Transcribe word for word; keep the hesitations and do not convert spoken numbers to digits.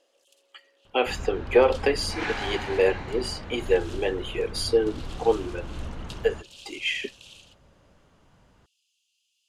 Ɣef temkerḍt-is d yidmaren-is, idammen gersen, ɣummen, ad ddic.